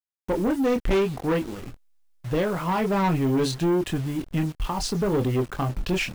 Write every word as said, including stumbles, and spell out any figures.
But when they pay greatly, their high value is due to the impossibility of competition.